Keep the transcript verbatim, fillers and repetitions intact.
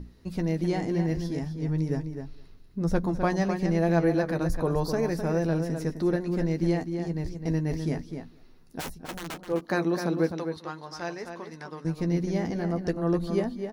Ingeniería en Energía. Bienvenida. Nos acompaña la ingeniera Gabriela Carrascolosa, egresada de la licenciatura en Ingeniería en Energía. Así como el doctor Carlos Alberto Guzmán González, coordinador de Ingeniería en Nanotecnología